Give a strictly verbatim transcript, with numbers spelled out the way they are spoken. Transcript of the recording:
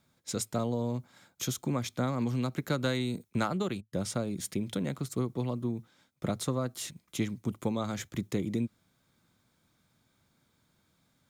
sa stalo, čo skúmaš tam a možno napríklad aj nádory. Dá sa aj s týmto nejako z tvojho pohľadu pracovať? Tiež buď pomáhaš pri tej identite.